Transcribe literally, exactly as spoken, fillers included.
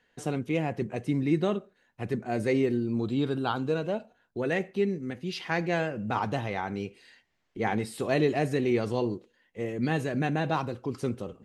مثلا فيها هتبقى تيم ليدر، هتبقى زي المدير اللي عندنا ده، ولكن مفيش حاجة بعدها يعني. يعني السؤال الأزلي يظل، آه، ماذا ما ما بعد الكول سنتر؟